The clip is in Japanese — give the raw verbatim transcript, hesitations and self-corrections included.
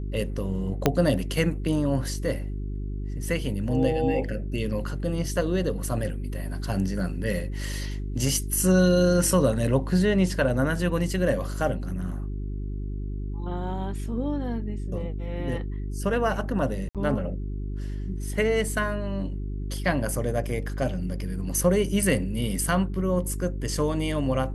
えっと、国内で検品をして、製品に問題がないかっていうのを確認した上で納めるみたいな感じなんで、実質、そうだね、ろくじゅうにちからななじゅうごにちぐらいはかかるんかな。ああ、そうなんですそうで、ね。それはあくまで、なんだろう、生産期間がそれだけかかるんだけれども、それ以前にサンプルを作って承認をもらっ